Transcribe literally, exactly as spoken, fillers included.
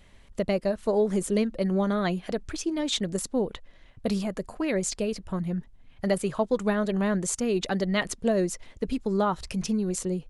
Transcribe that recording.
The beggar, for all his limp in one eye, had a pretty notion of the sport, but he had the queerest gait upon him, and as he hobbled round and round the stage under Nat's blows, the people laughed continuously.